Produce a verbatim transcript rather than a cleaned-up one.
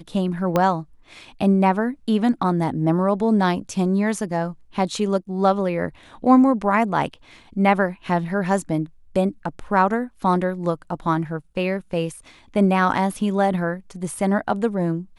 came her well, and never, even on that memorable night ten years ago, had she looked lovelier or more bride-like. Never had her husband bent a prouder, fonder look upon her fair face than now as he led her to the center of the room